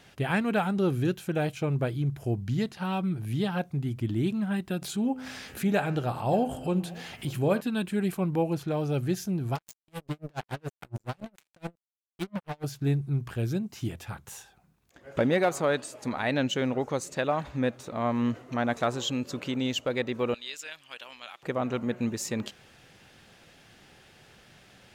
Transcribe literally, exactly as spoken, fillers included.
Der ein oder andere wird vielleicht schon bei ihm probiert haben. Wir hatten die Gelegenheit dazu, viele andere auch. Und ich wollte natürlich von Boris Lauser wissen, was er denn da alles an seinem Stand im Haus Linden präsentiert hat. Bei mir gab es heute zum einen einen schönen Rohkost-Teller mit ähm, meiner klassischen Zucchini Spaghetti Bolognese. Heute auch mal abgewandelt mit ein bisschen